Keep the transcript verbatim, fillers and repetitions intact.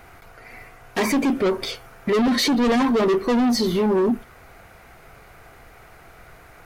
À cette époque, le marché de l'art dans les Provinces-Unies